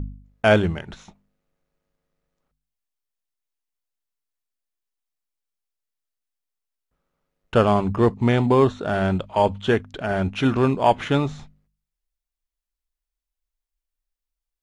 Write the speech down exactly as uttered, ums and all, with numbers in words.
elements. Turn on group members and object and children options.